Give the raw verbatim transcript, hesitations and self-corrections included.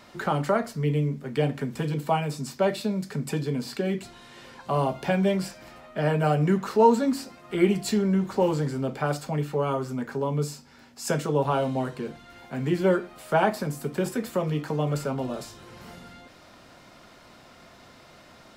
Contracts, meaning, again, contingent finance inspections, contingent escapes, uh, pendings, and uh, new closings, eighty-two new closings in the past twenty-four hours in the Columbus, Central Ohio market. And these are facts and statistics from the Columbus M L S.